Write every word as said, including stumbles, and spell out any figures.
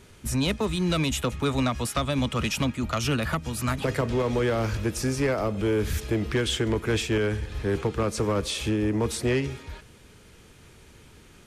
Nie powinno mieć to wpływu na postawę motoryczną piłkarzy Lecha Poznań. Taka była moja decyzja, aby w tym pierwszym okresie popracować mocniej.